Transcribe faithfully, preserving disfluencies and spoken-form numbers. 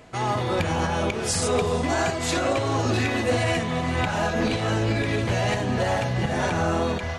Oh, but I was so much older then, I'm younger than that now.